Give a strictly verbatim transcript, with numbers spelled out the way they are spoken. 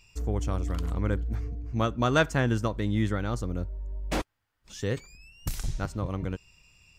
Four charges right now. I'm gonna... My, my left hand is not being used right now, so I'm gonna... Shit. That's not what I'm gonna...